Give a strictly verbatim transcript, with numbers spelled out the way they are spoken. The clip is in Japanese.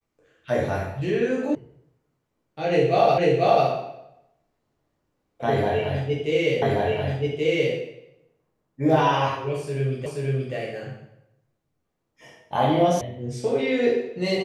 じゅうごあれば、あれば、公園に出て、公園に出て、うわー。するみたいな。ありますね。そういうね、